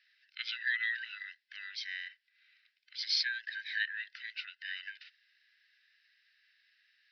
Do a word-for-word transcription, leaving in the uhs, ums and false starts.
As you heard earlier, there's a, there's a song called Hate Rap Country by